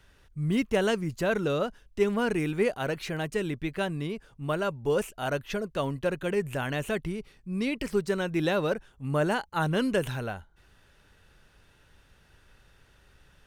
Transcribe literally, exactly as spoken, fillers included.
मी त्याला विचारलं तेव्हा रेल्वे आरक्षणाच्या लिपिकांनी मला बस आरक्षण काउंटरकडे जाण्यासाठी नीट सूचना दिल्यावर मला आनंद झाला.